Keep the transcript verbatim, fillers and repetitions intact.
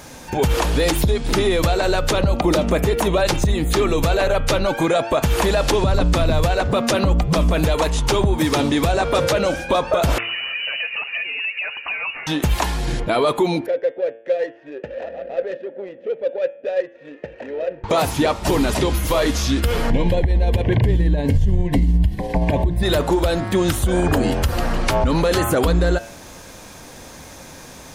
They sleep here, vala la pano kulapa, teti banchi mfiolo, vala rapa no kurapa, filapo vala pala, vala papa no kupapa, ndawa chitobu bibambi, vala papa no kupapa. Nawa kumkaka kwa kaiti, abesho kuichofa kwa taiti. Basi yapona stop fight. Nomba bena bapepele la nchuli, pakutila kuba ntunsului. Nomba lesa wandala